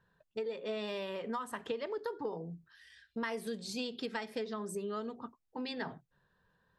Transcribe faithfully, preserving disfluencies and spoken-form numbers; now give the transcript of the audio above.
Ele é... Nossa, aquele é muito bom. Mas o de que vai feijãozinho eu não co- comi, não.